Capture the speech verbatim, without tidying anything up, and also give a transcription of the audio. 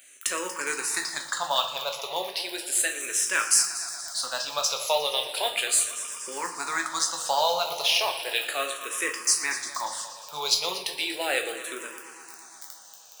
Tell whether the fit had come on him at the moment he was descending the steps, so that he must have fallen unconscious, or whether it was the fall and the shock that had caused the fit in Smerdyakov, who was known to be liable to them.